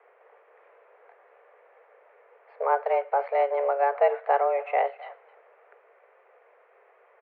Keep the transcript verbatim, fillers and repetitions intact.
Смотреть «Последний богатырь» вторую часть.